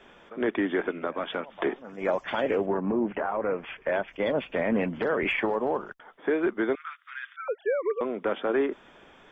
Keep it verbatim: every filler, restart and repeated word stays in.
netiijahna başarttı. The Al-Qaeda were moved out of Afghanistan in very short order. Siz bizim daşary